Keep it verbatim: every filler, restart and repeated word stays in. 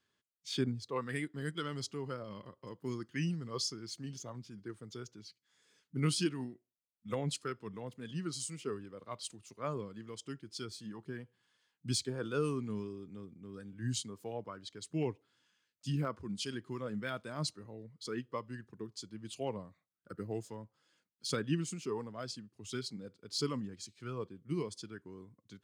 Sjælden historie. Man kan ikke man kan ikke lade være med at stå her og og både grine, men også, øh, smile samtidig. Det er jo fantastisk. Men nu siger du launch prep og launch, men alligevel så synes jeg jo, I har været ret struktureret og alligevel også dygtige til at sige, okay, vi skal have lavet noget noget noget analyse, noget forarbejde, vi skal have spurgt de her potentielle kunder i hver deres behov, så ikke bare bygge et produkt til det, vi tror, der er behov for. Så alligevel synes jeg jo undervejs i processen, at at selvom I har eksekveret, og det lyder også til, det er gået, og det